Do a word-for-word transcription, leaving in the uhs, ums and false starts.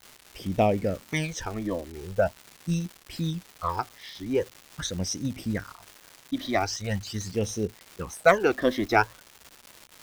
提到一个非常有名的 E P R 实验。什么是 E P R？ E P R 实验其实就是有三个科学家